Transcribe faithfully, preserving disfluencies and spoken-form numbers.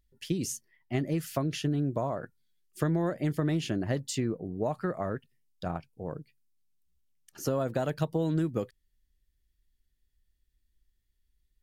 peace, and a functioning bar. For more information, head to walker art dot org. So I've got a couple new books